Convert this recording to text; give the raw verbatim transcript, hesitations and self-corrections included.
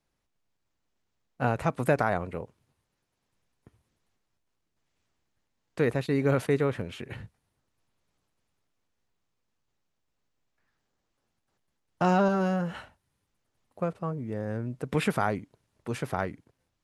呃，它不在大洋洲，对，它是一个非洲城市。啊、官方语言的不是法语，不是法语。